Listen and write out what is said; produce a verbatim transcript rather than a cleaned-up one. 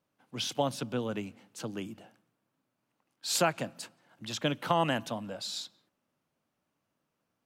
responsibility to lead. Second, I'm just going to comment on this.